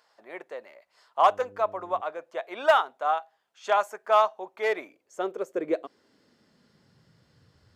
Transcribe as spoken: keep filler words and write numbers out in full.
ನೀಡ್ತೇನೆ, ಆತಂಕ ಪಡುವ ಅಗತ್ಯ ಇಲ್ಲ ಅಂತ ಶಾಸಕ ಹುಕ್ಕೇರಿ ಸಂತ್ರಸ್ತರಿಗೆ